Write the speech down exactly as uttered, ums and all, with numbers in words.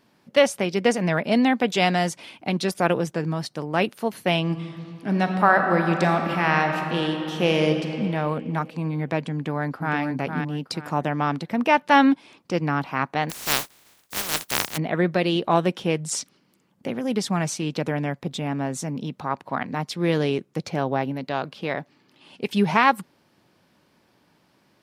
this, they did this, and they were in their pajamas and just thought it was the most delightful thing. And the part where you don't have a kid, you know, knocking on your bedroom door and crying that you need to call their mom to come get them did not happen. And everybody, all the kids, they really just want to see each other in their pajamas and eat popcorn. That's really the tail wagging the dog here. If you have